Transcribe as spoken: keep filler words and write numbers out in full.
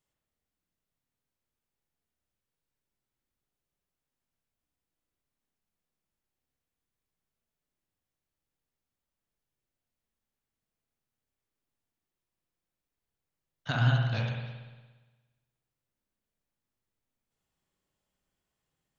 Ajá, claro.